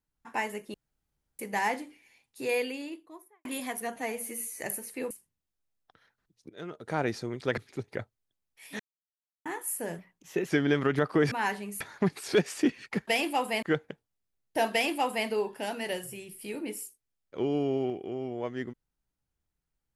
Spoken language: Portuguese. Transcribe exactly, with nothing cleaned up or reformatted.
rapaz aqui na cidade que ele consegue resgatar esses, essas filmes. Eu não- Cara, isso é muito legal, muito legal. Massa! Você você me lembrou de uma coisa Imagens. muito específica. Também envolvendo, também envolvendo câmeras e filmes. O, o amigo